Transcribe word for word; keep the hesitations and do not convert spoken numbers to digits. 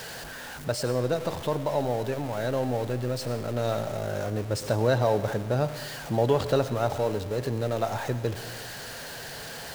بس لما بدات اختار بقى مواضيع معينه، والمواضيع دي مثلا انا يعني بستهواها او بحبها، الموضوع اختلف معايا خالص. بقيت ان انا لا احب